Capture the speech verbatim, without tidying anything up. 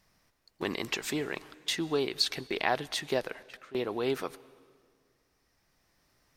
When interfering, two waves can be added together to create a wave of